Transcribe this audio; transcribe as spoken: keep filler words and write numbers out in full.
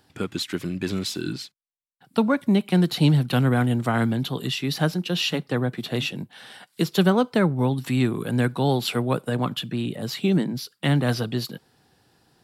purpose-driven businesses. The work Nick and the team have done around environmental issues hasn't just shaped their reputation. It's developed their worldview and their goals for what they want to be as humans and as a business.